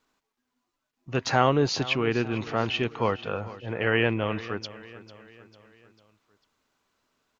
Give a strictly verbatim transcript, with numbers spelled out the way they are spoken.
The town is situated in Franciacorta, an area known for its